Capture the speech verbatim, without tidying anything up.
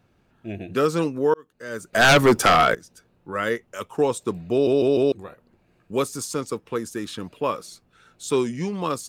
mm-hmm. doesn't work as advertised, right, across the board, right. what's the sense of PlayStation Plus? So you must